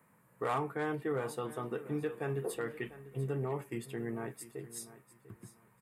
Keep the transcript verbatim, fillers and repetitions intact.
Brown currently wrestles on the independent circuit in the Northeastern United States.